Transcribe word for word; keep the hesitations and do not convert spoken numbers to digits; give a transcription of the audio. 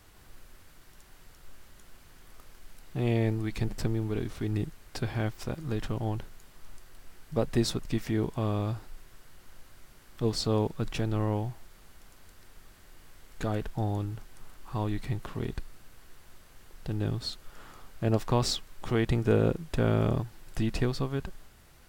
and we can determine whether if we need to have that later on. But this would give you uh, also a general guide on how you can create the nails, and of course creating the, the details of it